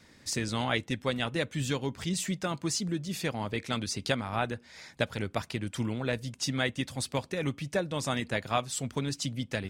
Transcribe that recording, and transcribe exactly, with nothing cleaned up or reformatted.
seize ans, a été poignardé à plusieurs reprises suite à un possible différend avec l'un de ses camarades. D'après le parquet de Toulon, la victime a été transportée à l'hôpital dans un état grave. Son pronostic vital est